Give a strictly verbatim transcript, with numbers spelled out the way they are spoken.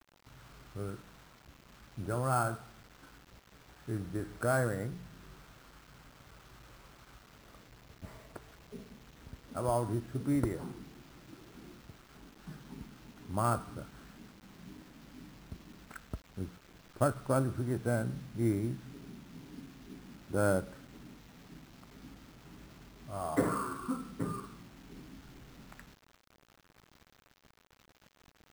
Jonas is describing about his superior, master. His first qualification is that uh,